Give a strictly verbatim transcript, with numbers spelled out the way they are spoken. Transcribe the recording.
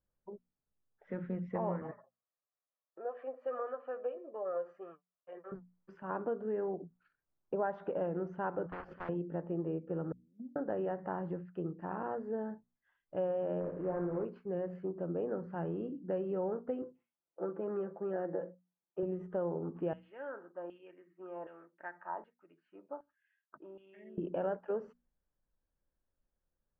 seu fim de Ó, semana? meu fim de semana foi bem bom, assim. É, No sábado eu, eu acho que é, no sábado eu saí para atender pela manhã, daí à tarde eu fiquei em casa, é, e à noite, né, assim também não saí. Daí ontem, ontem minha cunhada, eles estão viajando, daí eles vieram para cá de Curitiba e ela trouxe